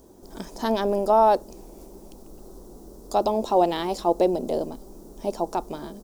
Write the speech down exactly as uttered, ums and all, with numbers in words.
ถ้างั้นมันก็ก็ต้องภาวนาให้เขาเป็นเหมือนเดิมอ่ะให้เขากลับมา